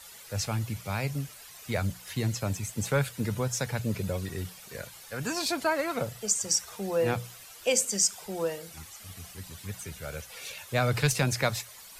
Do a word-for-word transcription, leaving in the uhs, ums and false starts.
Das waren die beiden, die am vierundzwanzigsten zwölften Geburtstag hatten, genau wie ich. Ja. Aber das ist schon total irre. Ist das cool. Ja. Ist das cool. Ja, das ist wirklich witzig war das. Ja, aber Christian, es gab